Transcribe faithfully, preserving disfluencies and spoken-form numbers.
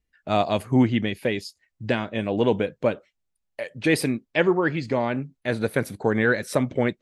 uh, of who he may face down in a little bit. But Jason, everywhere he's gone as a defensive coordinator, at some point